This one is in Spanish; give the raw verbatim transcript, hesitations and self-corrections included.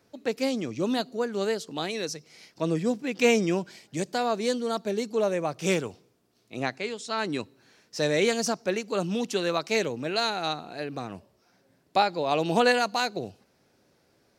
pequeño, yo me acuerdo de eso, imagínense, cuando yo pequeño, yo estaba viendo una película de vaquero. En aquellos años se veían esas películas mucho de vaqueros, ¿verdad, hermano? Paco, a lo mejor era Paco.